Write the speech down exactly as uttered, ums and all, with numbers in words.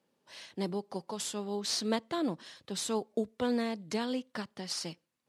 nebo kokosovou smetanu. To jsou úplné delikatesy.